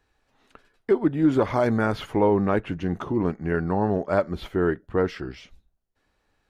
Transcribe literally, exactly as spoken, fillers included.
It would use a high mass flow nitrogen coolant near normal atmospheric pressures.